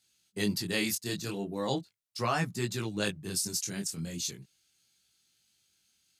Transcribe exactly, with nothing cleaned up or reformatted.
In today's digital world, drive digital-led business transformation.